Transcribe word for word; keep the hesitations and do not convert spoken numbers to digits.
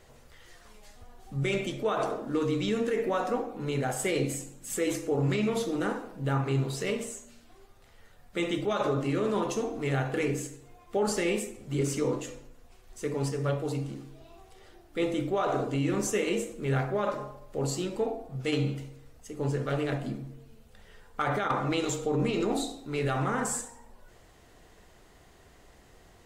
veinticuatro, lo divido entre cuatro, me da seis. seis por menos uno da menos seis. veinticuatro dividido en ocho me da tres. Por seis, dieciocho. Se conserva el positivo. veinticuatro dividido en seis me da cuatro. Por cinco, veinte. Se conserva el negativo. Acá, menos por menos me da más.